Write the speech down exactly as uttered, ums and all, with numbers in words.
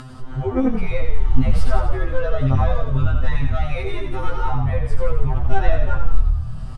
next ವಿಡಿಯೋಗಳೆಲ್ಲ ಯಾವ ಯಾವ ಬರುತ್ತೆ, ಏನೇನು ತರಹದ ಅಪ್ಡೇಟ್ಸ್ಗಳು ಕೊಡ್ತಾರೆ ಅಂತ